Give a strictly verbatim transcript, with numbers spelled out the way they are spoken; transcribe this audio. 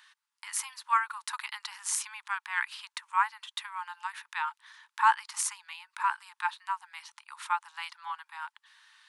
It seems Warrigal took it into his semi-barbaric head to ride into Turon and loaf about, partly to see me and partly about another matter that your father laid him on about.